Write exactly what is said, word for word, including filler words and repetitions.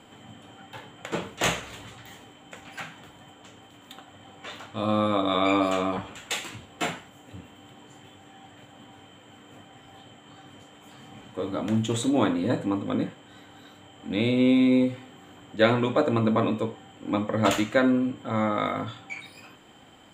Uh, kok nggak muncul semua ini ya teman-teman ya. Ini jangan lupa teman-teman untuk memperhatikan uh,